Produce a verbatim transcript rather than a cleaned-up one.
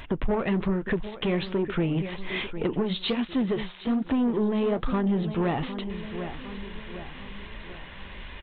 The poor emperor could scarcely breathe. It was just as if something lay upon his breast.